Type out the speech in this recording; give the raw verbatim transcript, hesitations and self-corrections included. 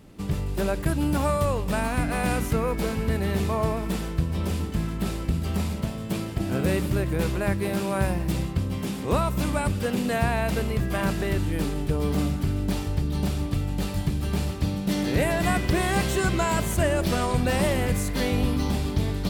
till I couldn't hold my eyes open anymore. They flicker black and white all throughout the night beneath my bedroom door. And I picture myself on that screen,